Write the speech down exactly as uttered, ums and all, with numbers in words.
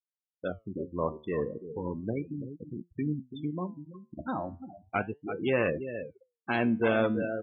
I think it was last year, or maybe I think two two months. Oh, I just yeah, yeah. And um,